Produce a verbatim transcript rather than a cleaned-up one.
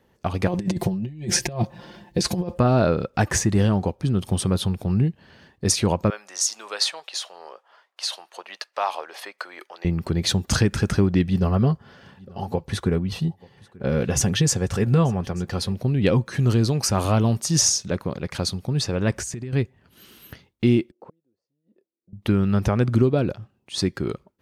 à regarder des contenus, et cetera. Est-ce qu'on va pas euh, accélérer encore plus notre consommation de contenu ? Est-ce qu'il y aura pas même des innovations qui seront, euh, qui seront produites par le fait qu'on ait une connexion très très très haut débit dans la main, encore plus que la Wi-Fi ? Euh, la cinq G, ça va être énorme en termes de création de contenu. Il n'y a aucune raison que ça ralentisse la, la création de contenu, ça va l'accélérer. Et d'un Internet global, tu sais que